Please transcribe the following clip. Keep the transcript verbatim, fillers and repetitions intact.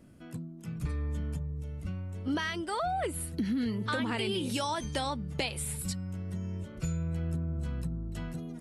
Mangoes तुम्हारे लिए। You're the best.